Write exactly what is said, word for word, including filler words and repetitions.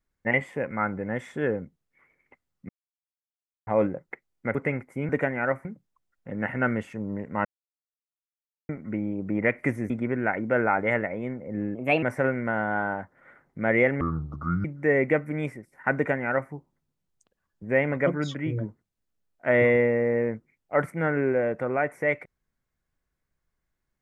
عندناش ما عندناش هقول لك ماركتنج تيم ده كان يعرفني ان احنا مش م- مع بي بيركز إزاي يجيب اللعيبه اللي عليها العين ال- زي مثلا ما ما ريال مدريد جاب فينيسيوس، حد كان يعرفه؟ زي ما جاب محدش يعني. رودريجو. آه ارسنال طلعت ساكا.